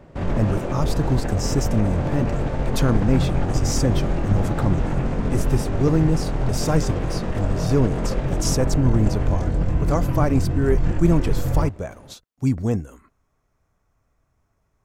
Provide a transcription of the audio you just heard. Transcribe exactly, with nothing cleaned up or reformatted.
And with obstacles consistently impending, determination is essential in overcoming them. It's this willingness, decisiveness, and resilience that sets Marines apart. With our fighting spirit, we don't just fight battles, we win them.